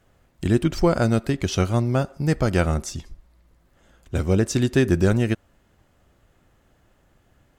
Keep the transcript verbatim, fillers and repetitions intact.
Il est toutefois à noter que ce rendement n'est pas garanti. La volatilité des derniers